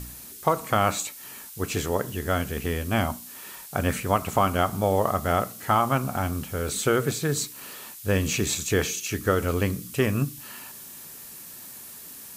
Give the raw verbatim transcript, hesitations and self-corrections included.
podcast, which is what you're going to hear now. And if you want to find out more about Carmen and her services, then she suggests you go to LinkedIn